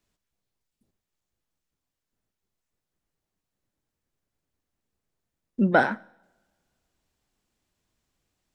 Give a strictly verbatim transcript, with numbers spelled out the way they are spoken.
Va.